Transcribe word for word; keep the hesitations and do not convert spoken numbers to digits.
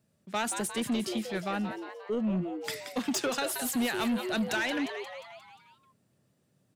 Du warst das definitiv, wir waren oben. Und du hast es mir am, an deinem